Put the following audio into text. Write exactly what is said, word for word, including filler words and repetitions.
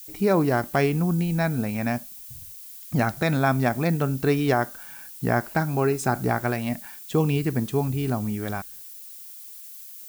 เที่ยวอยากไปนู่นนี่นั่นอะไรเงี้ยนะอยากเต้นรำอยากเล่นดนตรีอยากอยากตั้งบริษัทอยากอะไรเงี้ยช่วงนี้จะเป็นช่วงที่เรามีเวลา